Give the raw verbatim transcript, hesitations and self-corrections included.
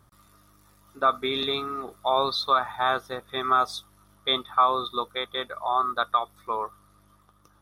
The building also has a famous penthouse located on the top floor.